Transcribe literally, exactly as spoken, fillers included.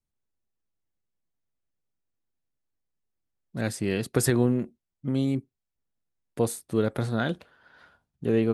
Así es. Pues según mi postura personal, yo digo